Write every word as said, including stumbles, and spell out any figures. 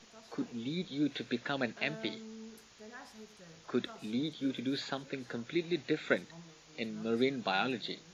could lead you to become an M P, could lead you to do something completely different in marine biology.